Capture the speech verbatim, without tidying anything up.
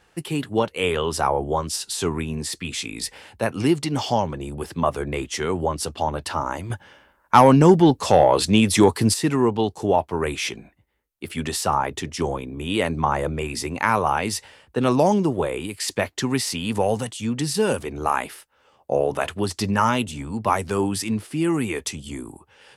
indicate what ails our once serene species that lived in harmony with Mother Nature once upon a time. Our noble cause needs your considerable cooperation. If you decide to join me and my amazing allies, then along the way expect to receive all that you deserve in life, all that was denied you by those inferior to you,